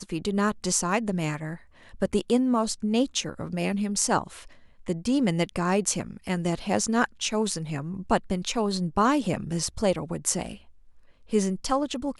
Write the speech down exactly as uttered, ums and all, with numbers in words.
do not decide the matter, but the inmost nature of man himself, the demon that guides him and that has not chosen him, but been chosen by him, as Plato would say. His intelligible